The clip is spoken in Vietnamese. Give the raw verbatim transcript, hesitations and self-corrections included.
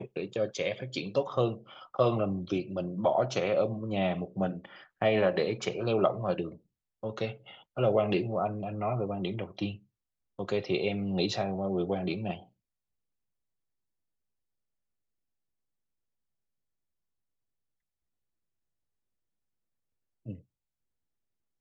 để cho trẻ phát triển tốt hơn, hơn là việc mình bỏ trẻ ở nhà một mình hay là để trẻ lêu lỏng ngoài đường. Ok, đó là quan điểm của anh anh nói về quan điểm đầu tiên. Ok, thì em nghĩ sao về quan điểm này? Ừ.